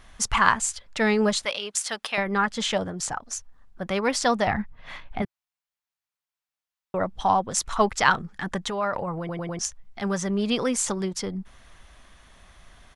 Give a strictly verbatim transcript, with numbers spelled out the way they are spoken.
passed during which the apes took care not to show themselves, but they were still there, and a paw was poked out at the door or windows and was immediately saluted